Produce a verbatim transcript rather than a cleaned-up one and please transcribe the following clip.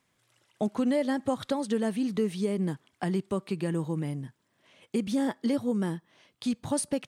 On connaît l'importance de la ville de Vienne à l'époque gallo-romaine. Eh bien, les Romains, qui prospectaient